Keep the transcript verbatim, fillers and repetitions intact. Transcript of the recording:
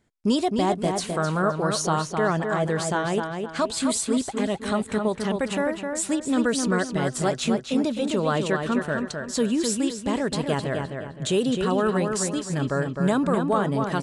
Need a bed that's firmer or softer on either side? Helps you sleep at a comfortable temperature? Sleep Number smart beds let you individualize your comfort, so you sleep better together. J D Power ranks Sleep Number number one in